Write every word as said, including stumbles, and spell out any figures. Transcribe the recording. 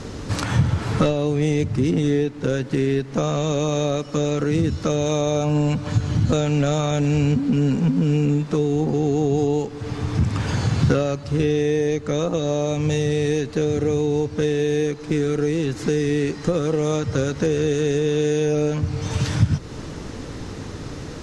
อวิคิตจิตาปริตังอนันตุสักเคกาเมจโรเปคิริสิภรตเต